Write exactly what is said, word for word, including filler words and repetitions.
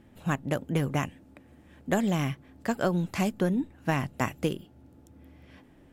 hoạt động đều đặn. Đó là các ông Thái Tuấn và Tạ Tị.